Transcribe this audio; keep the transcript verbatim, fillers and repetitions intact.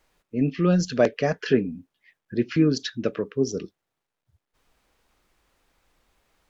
influenced by Catherine, refused the proposal.